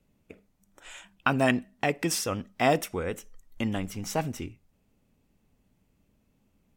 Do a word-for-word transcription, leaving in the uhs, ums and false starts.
and then Edgar's son Edward in nineteen seventy.